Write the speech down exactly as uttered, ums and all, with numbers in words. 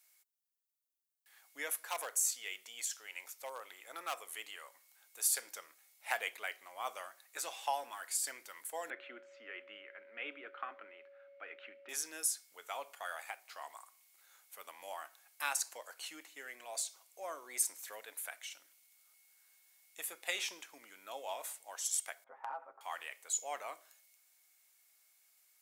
We have covered C A D screening thoroughly in another video. The symptom, headache like no other, is a hallmark symptom for an acute C A D and may be accompanied by acute dizziness without prior head trauma. Furthermore, ask for acute hearing loss or a recent throat infection. If a patient whom you know of or suspect to have a cardiac disorder